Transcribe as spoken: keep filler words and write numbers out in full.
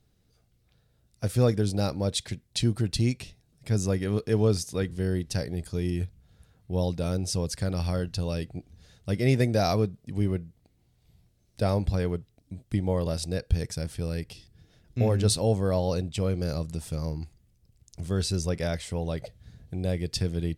I feel like there's not much cr- to critique because like it it was like very technically well done, so it's kind of hard to like like anything that I would we would downplay would be more or less nitpicks, I feel like, mm-hmm. or just overall enjoyment of the film versus like actual like negativity